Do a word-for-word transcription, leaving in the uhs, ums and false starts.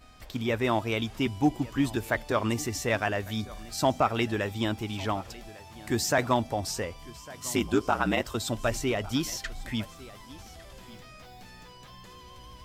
qu'il y avait en réalité beaucoup plus de facteurs nécessaires à la vie, sans parler de la vie intelligente, que Sagan pensait. Ces deux paramètres sont passés à dix, puis